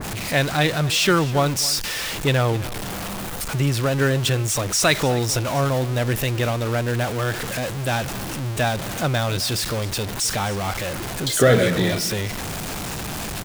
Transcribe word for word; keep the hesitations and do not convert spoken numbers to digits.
And I, I'm sure once, you know, these render engines like Cycles and Arnold and everything get on the render network, uh, that that amount is just going to skyrocket. It's great idea. Cool to see.